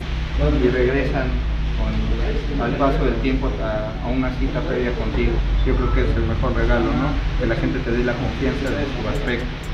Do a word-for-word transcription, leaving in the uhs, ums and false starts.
Y regresan con, al paso del tiempo a, a una cita previa contigo. Yo creo que es el mejor regalo, ¿no? Que la gente te dé la confianza de su aspecto.